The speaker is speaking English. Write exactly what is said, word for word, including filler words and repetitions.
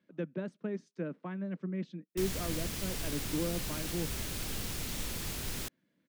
The best place to find that information is our website at Agora Bible.